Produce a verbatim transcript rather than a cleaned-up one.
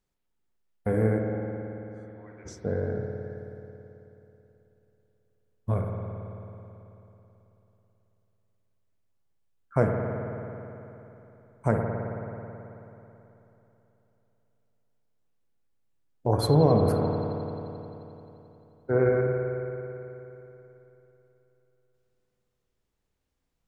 ええ、すごいですね。はい。はい。はい。あ、そうなんですか。ええ、